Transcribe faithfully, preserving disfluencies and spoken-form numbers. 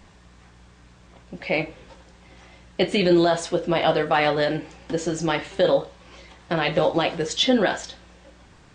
Okay, it's even less with my other violin. This is my fiddle, and I don't like this chin rest.